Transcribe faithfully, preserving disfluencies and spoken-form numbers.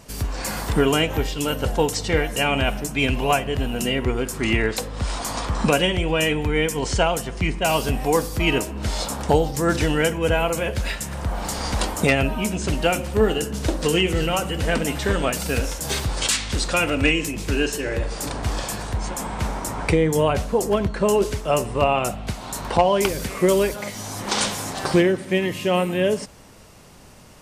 relinquish and let the folks tear it down after being blighted in the neighborhood for years. But anyway, we were able to salvage a few thousand board feet of old virgin redwood out of it, and even some Doug fir that, believe it or not, didn't have any termites in it. It's kind of amazing for this area. Okay, well, I put one coat of uh, polyacrylic clear finish on this.